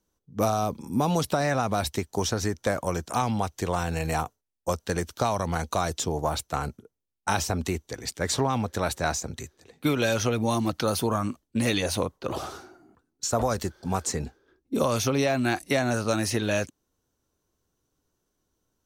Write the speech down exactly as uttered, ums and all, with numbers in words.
Mä muistan elävästi, kun sä sitten olit ammattilainen ja ottelit Kauramäen Kaitsua vastaan S M-tittelistä. Eikö se ollut ammattilaisten S M-titteli? Kyllä, jos oli mun ammattilaisuran neljäs ottelu. Sä voitit matsin? Joo, se oli jännä, jännä tota, niin silleen, että